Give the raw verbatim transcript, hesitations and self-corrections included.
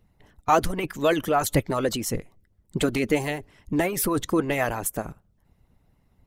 आधुनिक world class technology से, जो देते हैं नई सोच को नया रास्ता।